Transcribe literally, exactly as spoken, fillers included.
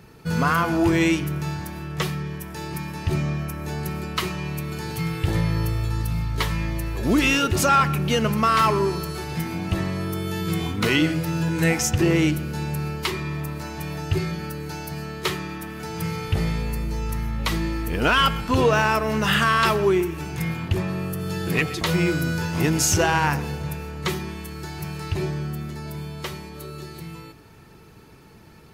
my way. We'll talk again tomorrow, maybe the next day. And I pull out on the highway, an empty field inside.